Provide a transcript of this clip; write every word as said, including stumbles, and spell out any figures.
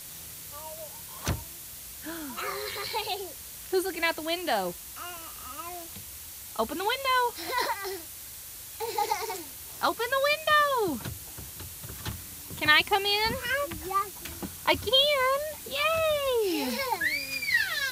Who's looking out the window? Open the window. Open the window. Can I come in? I can. Yay!